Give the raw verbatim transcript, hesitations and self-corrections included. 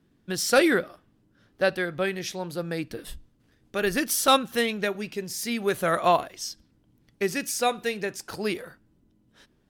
Messiah that the Rebbeinu Shalom's a meitiv. But is it something that we can see with our eyes? Is it something that's clear?